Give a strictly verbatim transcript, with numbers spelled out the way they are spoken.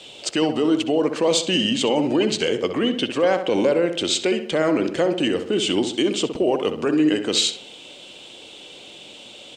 Catskill Village Board of Trustees on Wednesday agreed to draft a letter to state, town, and county officials in support of bringing a casino